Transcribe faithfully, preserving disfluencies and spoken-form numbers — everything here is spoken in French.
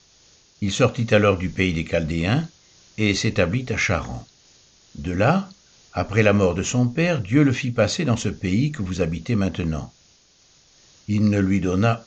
Il sortit alors du pays des Chaldéens et s'établit à Charan. De là, après la mort de son père, Dieu le fit passer dans ce pays que vous habitez maintenant. Il ne lui donna